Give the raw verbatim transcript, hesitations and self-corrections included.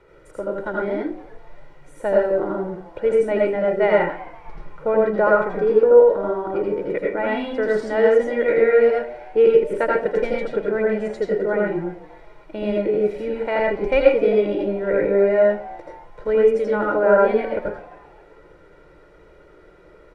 It's going to come in. So um, please make note of that. According to Doctor Deagle, uh, if, if it rains or snows in your area, it's got the potential to bring this to the ground. And if you have detected any in your area, please do not go out in it.